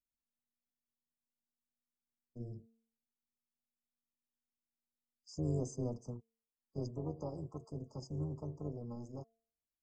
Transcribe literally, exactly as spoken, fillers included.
Sí, sí, es cierto. Es Bogotá, y porque casi nunca el problema es la